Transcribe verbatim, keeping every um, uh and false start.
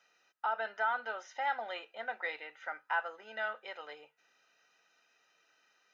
Abbandondo's family immigrated from Avellino, Italy.